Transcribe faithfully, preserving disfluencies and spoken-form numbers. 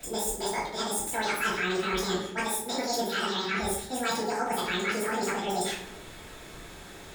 this, this book, they have this story outside of crime, and you kind of understand what this, the implications it has on Harry and how his, his life can feel hopeless at times, but he's always